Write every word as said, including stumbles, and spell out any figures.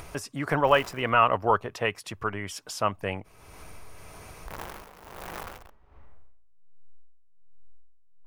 You can relate to the amount of work it takes to produce something